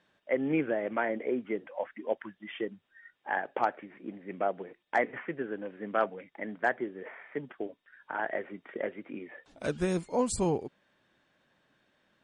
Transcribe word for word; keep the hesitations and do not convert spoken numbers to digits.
and neither am I an agent of the opposition uh, parties in Zimbabwe. I'm a citizen of Zimbabwe, and that is as simple uh, as it as it is. Uh, they've also